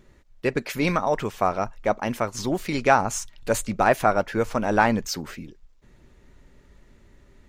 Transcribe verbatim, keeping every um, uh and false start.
Der bequeme Autofahrer gab einfach so viel Gas, dass die Beifahrertür von alleine zufiel.